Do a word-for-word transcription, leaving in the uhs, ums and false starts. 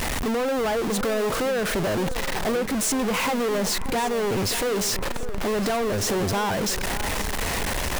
The morning light was growing clearer for them, and they could see the heaviness gathering in his face and the dullness in his eyes.